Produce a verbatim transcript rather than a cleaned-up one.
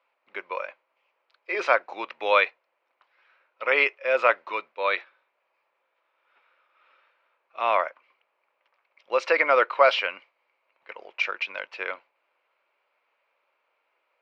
Good boy. He's a good boy. Ray is a good boy. Alright. Let's take another question. Got a little church in there too.